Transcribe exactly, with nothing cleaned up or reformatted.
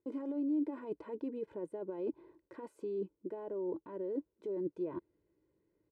मेघालयनि गाहाय थागिबिफ्रा जाबाय खासी, गार' आरो जयन्तिया।